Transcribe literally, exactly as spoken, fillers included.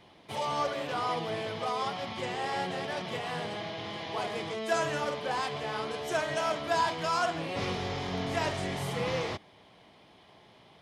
For it all went wrong again and again. Why can't you turn your back down and turn your back on me? Can't you see?